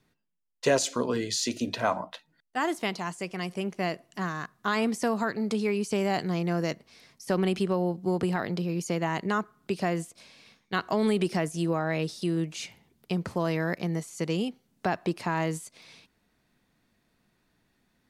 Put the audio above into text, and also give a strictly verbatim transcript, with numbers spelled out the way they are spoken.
desperately seeking talent. That is fantastic. And I think that uh, I am so heartened to hear you say that. And I know that so many people will, will be heartened to hear you say that, not because, not only because you are a huge employer in this city, but because